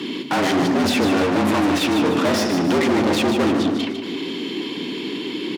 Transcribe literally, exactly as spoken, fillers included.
Agence nationale d'information de presse et de documentation politique.